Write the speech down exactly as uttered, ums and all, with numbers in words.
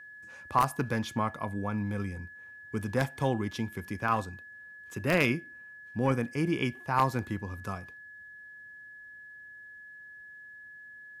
passed the benchmark of one million, with the death toll reaching fifty thousand. Today, more than eighty-eight thousand people have died.